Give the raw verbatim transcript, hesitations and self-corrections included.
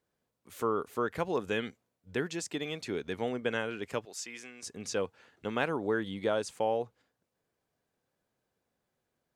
for for a couple of them, they're just getting into it. They've only been at it a couple seasons, and so no matter where you guys fall,